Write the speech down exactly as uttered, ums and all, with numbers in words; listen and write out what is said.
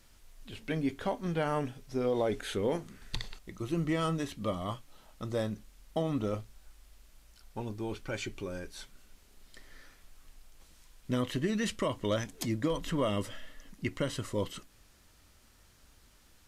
Just bring your cotton down there like so. It goes in behind this bar and then under one of those pressure plates. Now to do this properly, you've got to have your presser foot